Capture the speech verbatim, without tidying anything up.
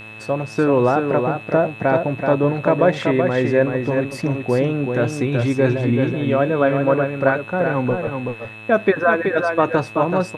Só no celular, para computador nunca baixei, mas é no torno de cinquenta, cem gigas de linha e olha lá, memória pra caramba. E apesar das plataformas